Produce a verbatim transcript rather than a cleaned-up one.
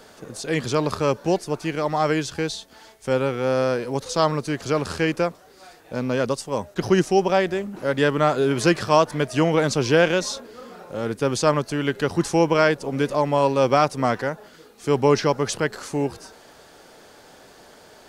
Het is één gezellig pot wat hier allemaal aanwezig is. Verder uh, wordt gezamenlijk natuurlijk gezellig gegeten. En uh, ja, dat vooral. Een goede voorbereiding. Uh, die hebben we uh, zeker gehad met jongeren en stagiaires. Uh, dit hebben we samen natuurlijk uh, goed voorbereid om dit allemaal uh, waar te maken. Veel boodschappen, gesprekken gevoerd.